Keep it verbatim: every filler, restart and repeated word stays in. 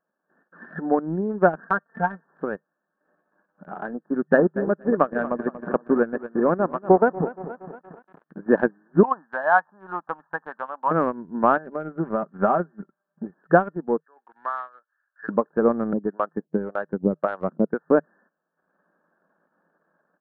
שמונים ואחת תשע עשרה. אני כאילו טעיתי עם עצמי, אני מגדיל שתחפשו לנס ציונה, מה קורה פה? זה הזוי, זה היה כאילו, אתה מסתכל, אתה אומר, בואו, מה זה? ואז נזכרתי באותו גמר של ברצלונה נגד מנצ'סטר יונייטד ב-אלפיים ואחת עשרה,